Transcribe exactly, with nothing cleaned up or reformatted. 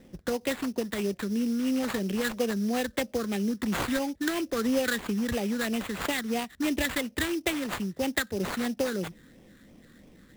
Toque, cincuenta y ocho mil niños en riesgo de muerte por malnutrición no han podido recibir la ayuda necesaria, mientras el treinta y el cincuenta por ciento de los